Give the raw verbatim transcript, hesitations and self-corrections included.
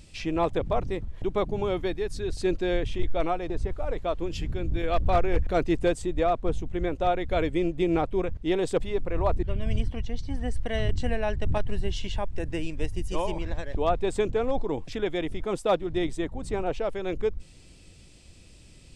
Și în altă parte, după cum vedeți, sunt și canale de secare, că atunci când apar cantități de apă suplimentare care vin din natură, ele să fie preluate. Domnul ministru, ce știți despre celelalte patruzeci și șapte de investiții no, similare? Toate sunt în lucru și le verificăm stadiul de execuție în așa fel încât